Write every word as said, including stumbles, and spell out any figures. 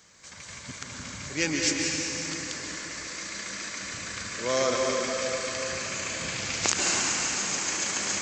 Rien ici. Voilà.